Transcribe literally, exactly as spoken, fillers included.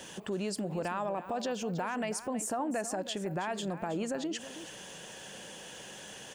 O turismo rural, ela pode ajudar na expansão dessa atividade no país. A gente